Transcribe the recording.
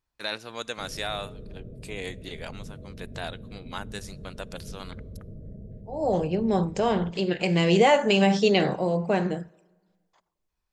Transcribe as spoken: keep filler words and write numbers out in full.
Real somos demasiados, creo que llegamos a completar como más de cincuenta personas. Uy, un montón. Y en Navidad, me imagino, ¿o cuándo?